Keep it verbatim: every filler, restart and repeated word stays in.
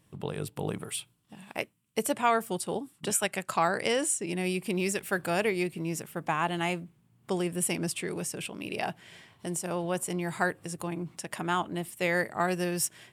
as believers. I, it's a powerful tool, just yeah. like a car is. You know, you can use it for good or you can use it for bad. And I believe the same is true with social media. And so what's in your heart is going to come out. And if there are those